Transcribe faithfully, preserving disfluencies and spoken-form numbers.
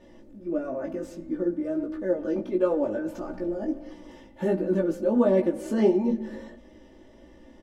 Well, I guess you heard me on the prayer link. You know what I was talking like. And there was no way I could sing.